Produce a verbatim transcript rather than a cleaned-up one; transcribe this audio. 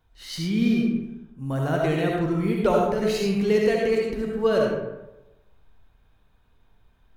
शी! मला देण्यापूर्वी डॉक्टर शिंकले त्या टेस्ट स्ट्रीपवर.